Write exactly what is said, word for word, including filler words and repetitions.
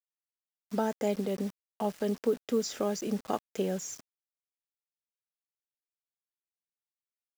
Bartenders often put two straws in cocktails.